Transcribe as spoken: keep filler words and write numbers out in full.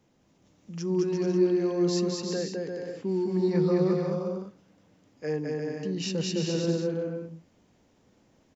Julio Cesar, Foo Mee Har, and T Sasitharan.